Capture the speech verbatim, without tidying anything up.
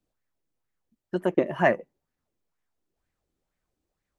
ちょっとだけ、はい。